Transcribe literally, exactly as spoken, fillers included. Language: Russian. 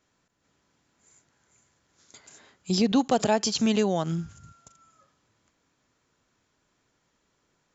еду потратить миллион